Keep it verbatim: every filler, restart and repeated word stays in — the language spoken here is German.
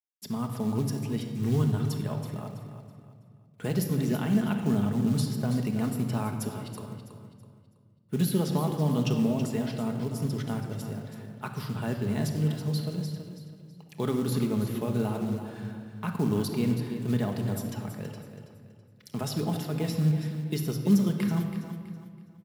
Smartphone grundsätzlich nur nachts wieder aufladen. Du hättest nur diese eine Akkuladung und müsstest damit den ganzen Tag zurechtkommen. Würdest du das Smartphone dann schon morgens sehr stark nutzen, so stark, dass der Akku schon halb leer ist, wenn du das Haus verlässt? Oder würdest du lieber mit vollgeladenem Akku losgehen, damit er auch den ganzen Tag hält? Und was wir oft vergessen, ist, dass unsere Kraft